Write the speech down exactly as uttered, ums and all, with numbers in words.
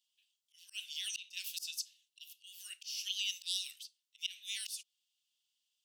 We're on yearly deficits of over a trillion dollars, and yet we are...